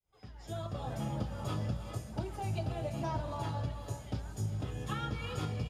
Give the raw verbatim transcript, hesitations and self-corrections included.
We take it through the catalog.